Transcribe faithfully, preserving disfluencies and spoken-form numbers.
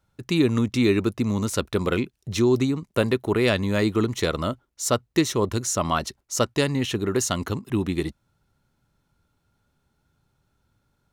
ആയിരത്തി എണ്ണൂറ്റി എഴുപത്തിമൂന്ന് സെപ്റ്റംബറിൽ, ജ്യോതിയും തന്റെ കുറെ അനുയായികളും ചേർന്ന് സത്യശോധക് സമാജ്, സത്യാന്വേഷകരുടെ സംഘം രൂപീകരിച്ചു.